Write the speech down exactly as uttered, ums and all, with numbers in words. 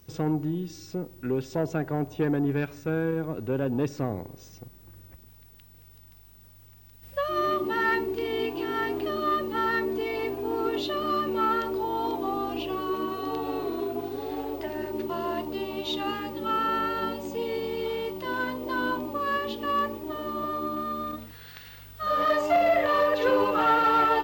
soixante-dix, le cent cinquantième anniversaire de la naissance. Dans ma petite quinquin, ma petite bouche, ma gros rougeant, de produits chagrins, si de naufrage maintenant. Ainsi l'autre jour, un